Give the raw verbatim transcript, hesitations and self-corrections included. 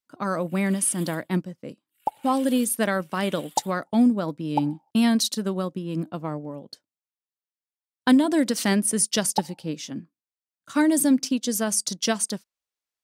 our awareness and our empathy, qualities that are vital to our own well-being and to the well-being of our world. Another defense is justification. Carnism teaches us to justify